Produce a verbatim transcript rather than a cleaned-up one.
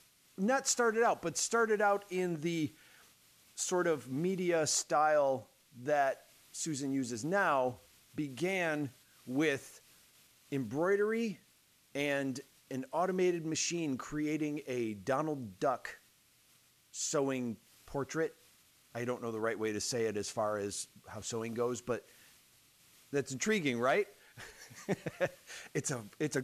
not started out, but started out in the sort of media style that Susan uses now, began with embroidery and an automated machine creating a Donald Duck sewing portrait. I don't know the right way to say it as far as how sewing goes, but that's intriguing, right? It's a it's a